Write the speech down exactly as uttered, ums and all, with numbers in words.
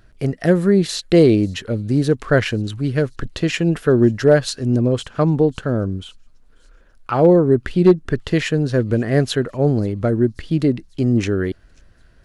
In every stage of these oppressions we have petitioned for redress in the most humble terms. Our repeated petitions have been answered only by repeated injury.